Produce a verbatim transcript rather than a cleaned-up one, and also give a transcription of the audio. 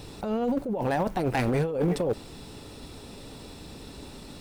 เออพวกกูบอกแล้วว่าแต่งแต่งไปเถอะไม่จบ